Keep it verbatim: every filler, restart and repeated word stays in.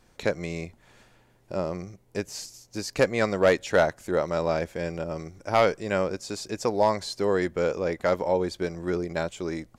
kept me, um, it's just kept me on the right track throughout my life. And um, how, you know, it's just, it's a long story, but like I've always been really naturally